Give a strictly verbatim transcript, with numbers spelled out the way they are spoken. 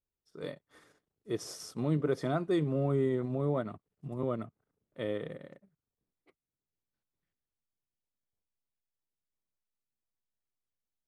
Sí. Es muy impresionante y muy, muy bueno, muy bueno. Eh,